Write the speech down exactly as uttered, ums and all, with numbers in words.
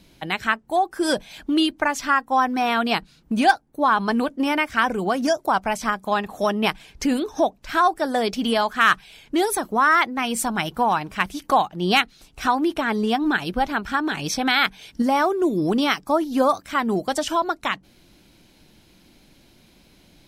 นะคะก็คือมีประชากรแมวเนี่ยเยอะกว่ามนุษย์เนี่ยนะคะหรือว่าเยอะกว่าประชากรคนเนี่ยถึงหกเท่ากันเลยทีเดียวค่ะเนื่องจากว่าในสมัยก่อนค่ะที่เกาะนี้เขามีการเลี้ยงไหมเพื่อทำผ้าไหมใช่ไหมแล้วหนูเนี่ยก็เยอะค่ะหนูก็จะชอบมากัด